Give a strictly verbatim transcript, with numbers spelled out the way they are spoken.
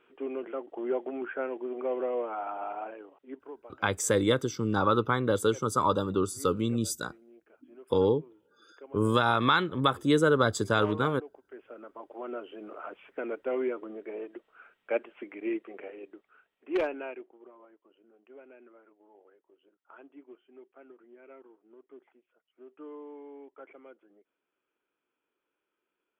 اکثریتشون نود و پنج درصدشون اصلا آدم درست حسابی نیستن. خب و من وقتی یه ذره بچه تر بودم